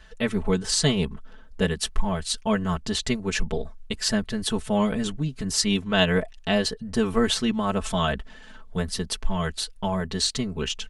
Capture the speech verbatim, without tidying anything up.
everywhere the same, that its parts are not distinguishable, except insofar as we conceive matter as diversely modified, whence its parts are distinguished.